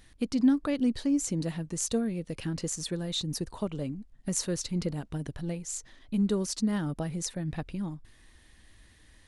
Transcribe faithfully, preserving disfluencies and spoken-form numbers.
It did not greatly please him to have the story of the Countess's relations with Quadling, as first hinted at by the police, endorsed now by his friend Papillon.